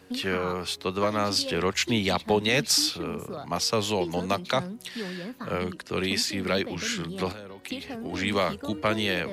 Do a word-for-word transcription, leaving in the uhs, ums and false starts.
stodvanásťročný Japonec Masazo Nonaka, ktorý si vraj už dlhé roky užíva kúpanie